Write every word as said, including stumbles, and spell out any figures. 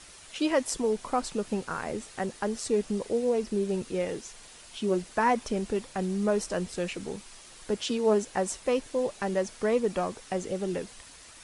She had small cross-looking eyes and uncertain, always moving ears. She was bad-tempered and most unsociable, but she was as faithful and as brave a dog as ever lived.